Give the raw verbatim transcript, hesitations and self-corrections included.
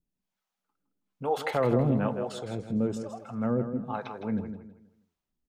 North Carolina also has the most American Idol women.